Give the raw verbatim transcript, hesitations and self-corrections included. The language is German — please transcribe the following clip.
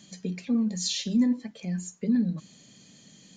Entwicklung des Schienenverkehrsbinnenmarkts.